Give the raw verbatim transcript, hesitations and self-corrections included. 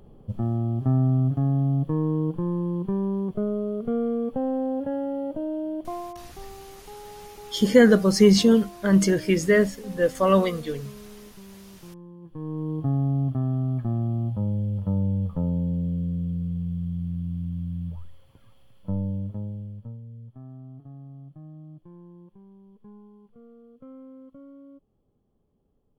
He held the position until his death the following June.